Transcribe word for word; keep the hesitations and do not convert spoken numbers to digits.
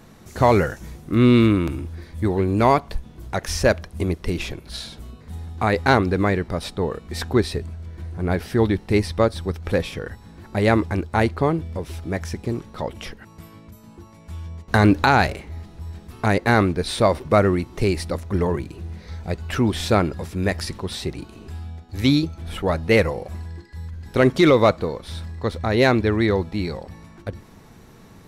Color. Mm, you will not accept imitations. I am the mighty pastor, exquisite, and I fill your taste buds with pleasure. I am an icon of Mexican culture. And I, I am the soft buttery taste of glory, a true son of Mexico City. The Suadero. Tranquilo vatos, cause I am the real deal.